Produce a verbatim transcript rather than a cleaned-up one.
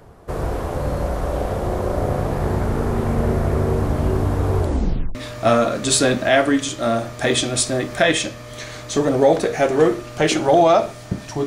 Uh, just an average uh, patient, a stenic patient. So we're going to roll have the patient roll up.